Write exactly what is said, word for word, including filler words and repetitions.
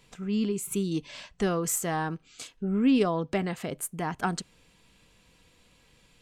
really see those um, real benefits that entrepreneurs